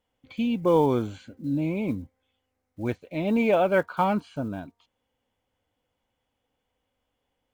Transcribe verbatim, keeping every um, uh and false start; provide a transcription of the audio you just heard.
Thibault's name with any other consonant?